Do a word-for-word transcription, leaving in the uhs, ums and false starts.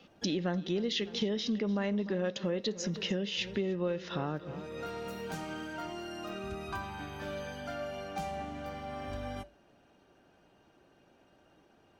Die evangelische Kirchengemeinde gehört heute zum Kirchspiel Wolfhagen.